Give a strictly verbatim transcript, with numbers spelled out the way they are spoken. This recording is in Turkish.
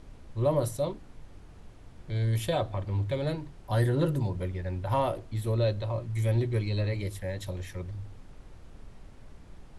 Bulamazsam e, şey yapardım. Muhtemelen ayrılırdım o bölgeden. Daha izole, daha güvenli bölgelere geçmeye çalışırdım.